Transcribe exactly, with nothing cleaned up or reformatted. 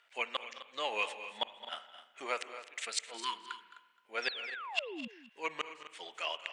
for not knoweth Mana, who hath waited for so long, whether or merciful God.